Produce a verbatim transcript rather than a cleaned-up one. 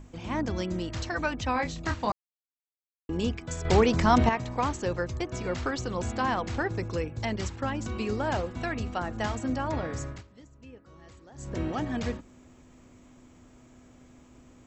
Handling meet turbocharged performance. Unique, sporty, compact crossover fits your personal style perfectly and is priced below thirty-five thousand dollars. This vehicle has less than one hundred